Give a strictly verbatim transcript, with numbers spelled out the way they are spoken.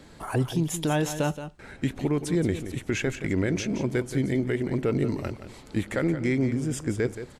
Wahldienstleister? Ich produziere nichts. Ich beschäftige Menschen und setze sie in irgendwelchen Unternehmen ein. Ich kann gegen dieses Gesetz